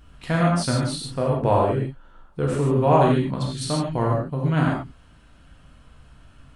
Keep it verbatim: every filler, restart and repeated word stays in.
cannot sense without a body, therefore the body must be some part of man.